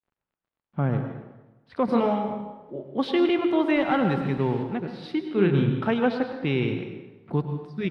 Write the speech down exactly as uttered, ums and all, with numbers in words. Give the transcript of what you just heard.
はい。しかもその、お押し売りも当然あるんですけど、なんかシンプルに会話したくて、ごっつい